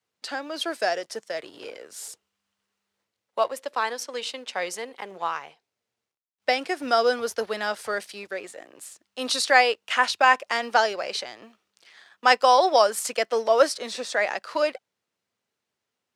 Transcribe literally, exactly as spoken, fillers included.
Term was reverted to thirty years. What was the final solution chosen and why? Bank of Melbourne was the winner for a few reasons: interest rate, cashback and valuation. My goal was to get the lowest interest rate I could